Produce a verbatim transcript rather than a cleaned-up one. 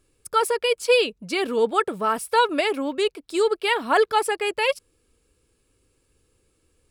कऽ सकैत छी जे रोबोट वास्तवमे रूबिक क्यूबकेँ हल कऽ सकैत अछि?